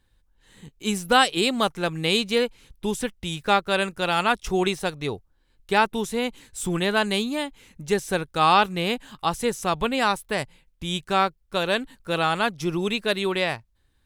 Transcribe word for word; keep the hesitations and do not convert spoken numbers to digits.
इसदा एह् मतलब नेईं जे तुस टीकाकरण कराना छोड़ी सकदे ओ। क्या तुसें सुने दा नेईं ऐ जे सरकार ने असें सभनें आस्तै टीकाकरण कराना जरूरी करी ओड़ेआ ऐ?